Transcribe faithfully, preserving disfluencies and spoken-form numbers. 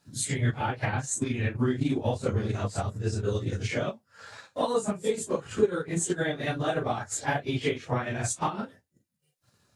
stream your podcasts. Leaving a review also really helps out the visibility of the show. Follow us on Facebook, Twitter, Instagram, and Letterboxd at H H Y N S Pod.